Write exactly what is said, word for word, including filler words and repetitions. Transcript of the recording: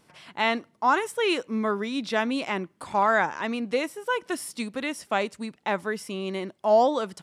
And honestly, Marie, Jemmye, and Cara, I mean, this is like the stupidest fights we've ever seen in all of